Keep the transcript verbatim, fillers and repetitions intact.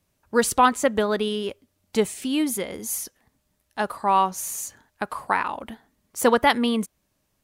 responsibility diffuses across a crowd. So what that means,